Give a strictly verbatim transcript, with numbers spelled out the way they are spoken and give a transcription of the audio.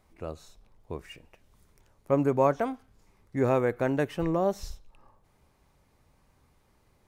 loss coefficient. From the bottom you have a conduction loss